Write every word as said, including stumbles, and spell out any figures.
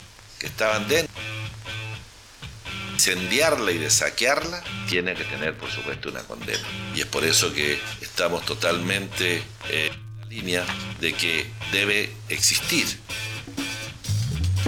que estaban dentro. Incendiarla y de saquearla tiene que tener, por supuesto, una condena. Y es por eso que estamos totalmente en la línea de que debe existir